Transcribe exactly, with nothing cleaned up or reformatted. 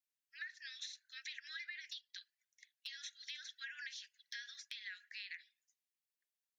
Magnus confirmó el veredicto, y los judíos fueron ejecutados en la hoguera.